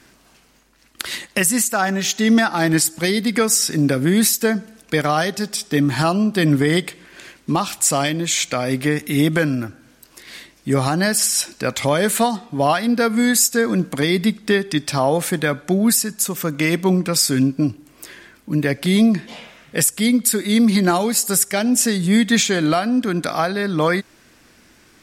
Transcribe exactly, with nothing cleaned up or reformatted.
Es ist eine Stimme eines Predigers in der Wüste, bereitet dem Herrn den Weg, macht seine Steige eben. Johannes, der Täufer, war in der Wüste und predigte die Taufe der Buße zur Vergebung der Sünden. Und er ging, es ging zu ihm hinaus das ganze jüdische Land und alle Leute,